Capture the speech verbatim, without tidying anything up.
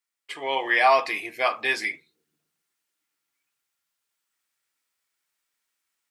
virtual reality, he felt dizzy.